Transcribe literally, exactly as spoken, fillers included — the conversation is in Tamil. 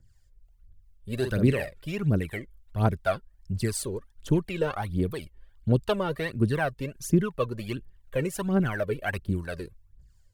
இது தவிர கீர் மலைகள், பார்தா, ஜெஸ்ஸோர், சோட்டிலா ஆகியவை மொத்தமாக குஜராத்தின் சிறு பகுதியில் கணிசமான அளவை அடக்கியுள்ளது.